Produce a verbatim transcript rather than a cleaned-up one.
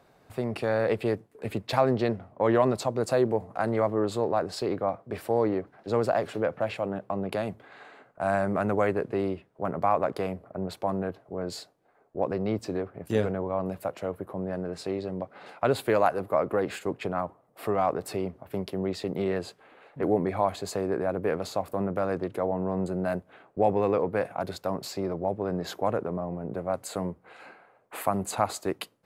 I think uh, if, you, if you're challenging or you're on the top of the table and you have a result like the City got before you, there's always that extra bit of pressure on the, on the game. Um, and the way that they went about that game and responded was what they need to do if yeah. they're going to go and lift that trophy come the end of the season. But I just feel like they've got a great structure now throughout the team. I think in recent years, it wouldn't be harsh to say that they had a bit of a soft underbelly. They'd go on runs and then wobble a little bit. I just don't see the wobble in this squad at the moment. They've had some fantastic